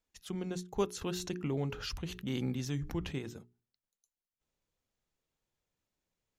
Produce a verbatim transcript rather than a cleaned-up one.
sich zumindest kurzfristig lohnt, spricht gegen diese Hypothese.